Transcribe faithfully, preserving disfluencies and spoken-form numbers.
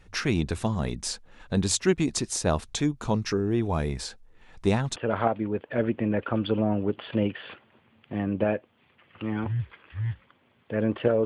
tree divides and distributes itself two contrary ways. The outer to the hobby with everything that comes along with snakes, and that, you know, that entails